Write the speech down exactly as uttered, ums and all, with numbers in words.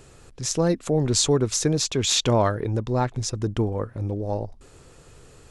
This light formed a sort of sinister star in the blackness of the door and the wall.